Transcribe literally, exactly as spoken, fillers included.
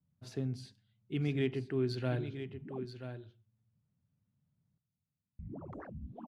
since immigrated to Israel.